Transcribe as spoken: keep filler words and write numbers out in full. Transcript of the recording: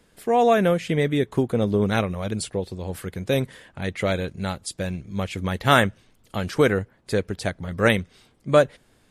For all I know, she may be a kook and a loon. I don't know. I didn't scroll through the whole freaking thing. I try to not spend much of my time on Twitter to protect my brain. But